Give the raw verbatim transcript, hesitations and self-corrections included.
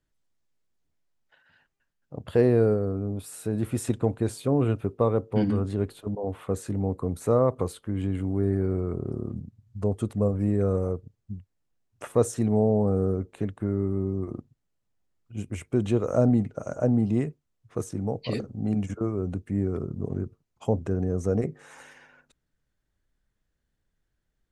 Après, euh, c'est difficile comme question. Je ne peux pas répondre Mhm. directement facilement comme ça parce que j'ai joué euh, dans toute ma vie à facilement euh, quelques, je, je peux dire un, mille, un millier, facilement, un Ok. mille jeux euh, depuis euh, dans les trente dernières années.